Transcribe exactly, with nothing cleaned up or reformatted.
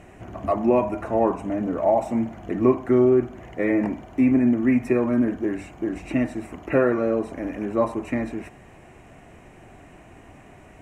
I love the cards, man. They're awesome. They look good, and even in the retail, man, there, there's there's chances for parallels, and, and there's also chances